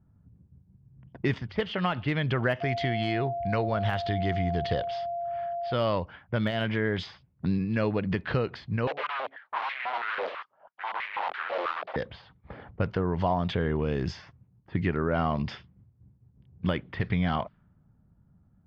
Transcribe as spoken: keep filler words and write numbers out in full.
if the tips are not given directly to you, no one has to give you the tips. So the managers, nobody, the cooks, nobody tips. But there were voluntary ways to get around, like tipping out.